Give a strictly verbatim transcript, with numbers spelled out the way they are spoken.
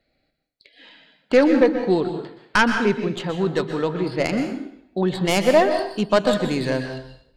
Té un bec curt, ampli i punxegut de color grisenc, ulls negres i potes grises.